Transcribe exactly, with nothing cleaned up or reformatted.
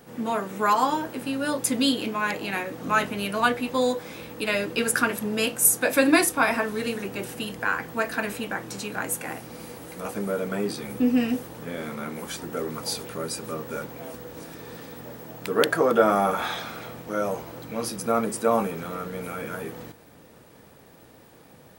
more raw, if you will, to me, in my, you know, my opinion. A lot of people, you know, it was kind of mixed, but for the most part, I had really, really good feedback. What kind of feedback did you guys get? Nothing but amazing. Mm-hmm. Yeah, and I'm actually very much surprised about that. The record, uh, well, once it's done, it's done, you know. I mean, I, I